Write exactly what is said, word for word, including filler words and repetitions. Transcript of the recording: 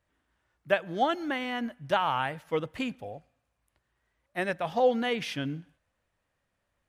that one man die for the people, and that the whole nation